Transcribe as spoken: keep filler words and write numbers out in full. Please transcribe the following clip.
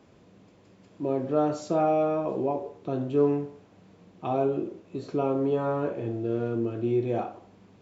Madrasah Wak Tanjong Al Islamiah and The Madeira